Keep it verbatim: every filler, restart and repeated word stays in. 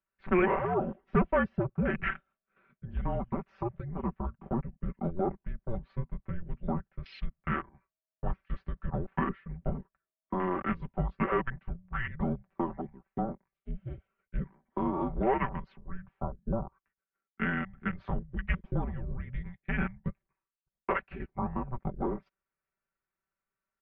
So like, so far so good. You know, that's something that I've heard quite a bit. A lot of people have said that they would like to sit down with just a good old-fashioned book, uh, as opposed to having to read on, on their phones. Mm-hmm. You know, uh, a lot of us read for work, and, and so we get plenty of reading in, but I can't remember the last